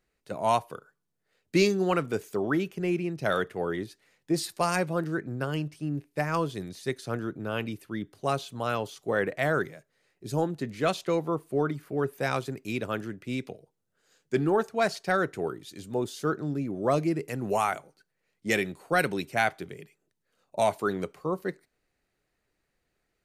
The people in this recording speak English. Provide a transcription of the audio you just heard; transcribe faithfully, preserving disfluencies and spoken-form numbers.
to offer. Being one of the three Canadian territories, this five hundred nineteen thousand six hundred ninety-three plus miles squared area is home to just over forty-four thousand eight hundred people. The Northwest Territories is most certainly rugged and wild, yet incredibly captivating, offering the perfect